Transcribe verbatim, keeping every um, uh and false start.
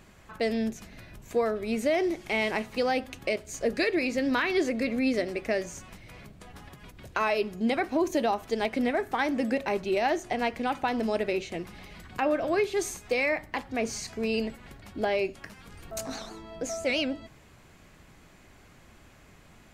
happens for a reason, and I feel like it's a good reason. Mine is a good reason because I never posted often. I could never find the good ideas, and I could not find the motivation. I would always just stare at my screen like the same